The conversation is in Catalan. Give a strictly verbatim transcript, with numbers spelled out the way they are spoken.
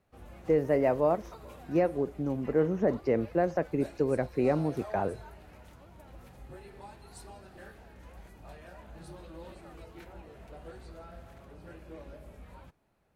Des de llavors, hi ha hagut nombrosos exemples de criptografia musical.